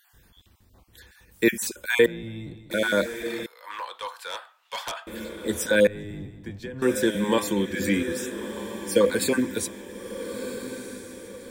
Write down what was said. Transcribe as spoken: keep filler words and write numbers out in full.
It's a, uh, I'm not a doctor, but it's a degenerative muscle disease. So as soon as